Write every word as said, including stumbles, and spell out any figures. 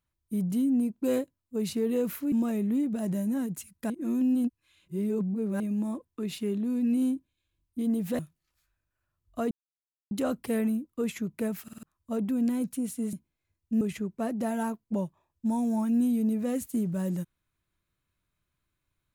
Ìdí ni pé òṣèré fújì ọmọ ìlú Ìbàdàn náà ti ka ìwé ìgbaniwọlé ìmọ̀ òṣèlú ní Yunifásítì Ìbàdàn. Ọjọ́ kẹrin oṣù kẹfà ọdún nineteen sixty ni Òṣùpá darapọ̀ mọ́ wọn ní Yunifásítì Ìbàdàn.